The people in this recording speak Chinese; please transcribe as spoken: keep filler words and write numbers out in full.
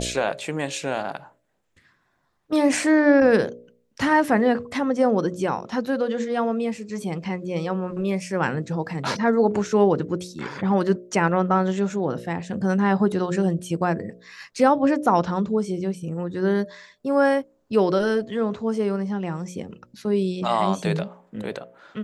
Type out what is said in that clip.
是去面试。面试他反正也看不见我的脚，他最多就是要么面试之前看见，要么面试完了之后看见。他如果不说，我就不提，然后我就假装当这就是我的 fashion， 可能他也会觉得我是个很奇怪的人。只要不是澡堂拖鞋就行，我觉得，因为有的这种拖鞋有点像凉鞋嘛，所以还啊，对行。的，对嗯的。嗯。